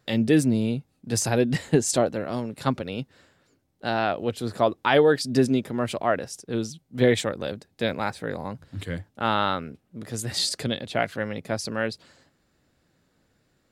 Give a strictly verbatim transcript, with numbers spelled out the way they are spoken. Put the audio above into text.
and Disney decided to start their own company, uh, which was called iWorks Disney Commercial Artist. It was very short-lived. Didn't last very long. Okay. Um, because they just couldn't attract very many customers.